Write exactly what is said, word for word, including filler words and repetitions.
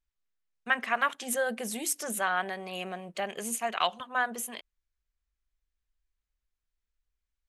Man kann auch diese gesüßte Sahne nehmen, dann ist es halt auch noch mal 'n bisschen